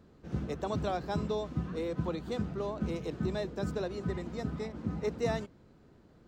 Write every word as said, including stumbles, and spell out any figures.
Estamos trabajando, eh, por ejemplo, eh, el tema del tránsito de la vía independiente este año.